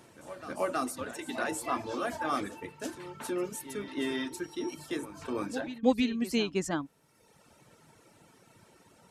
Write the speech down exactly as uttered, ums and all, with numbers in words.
Ve oradan sonra Tekirdağ İstanbul olarak devam etmekte. Turumuz Türkiye'yi iki kez dolanacak. Mobil müzeyi gezen